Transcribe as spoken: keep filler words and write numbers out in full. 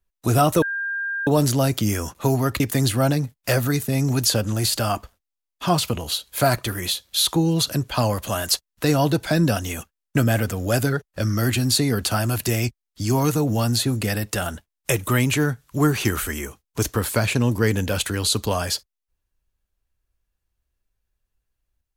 Without the ones like you, who work keep things running, everything would suddenly stop. Hospitals, factories, schools, and power plants, they all depend on you. No matter the weather, emergency, or time of day, you're the ones who get it done. At Grainger, we're here for you with professional-grade industrial supplies.